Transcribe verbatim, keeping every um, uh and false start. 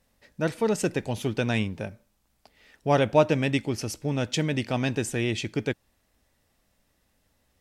dar fără să te consulte înainte. Oare poate medicul să spună ce medicamente să iei și câte